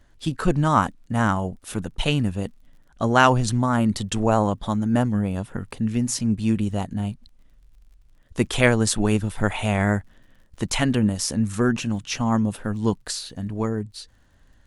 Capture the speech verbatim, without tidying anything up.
He could not, now, for the pain of it, allow his mind to dwell upon the memory of her convincing beauty that night. The careless wave of her hair, the tenderness and virginal charm of her looks and words.